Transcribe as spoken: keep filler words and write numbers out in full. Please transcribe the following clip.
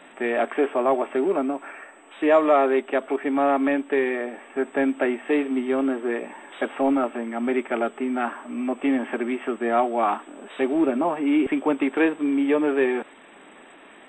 este, acceso al agua segura, ¿no? Se habla de que aproximadamente setenta y seis millones de personas en América Latina no tienen servicios de agua segura, ¿no? Y cincuenta y tres millones de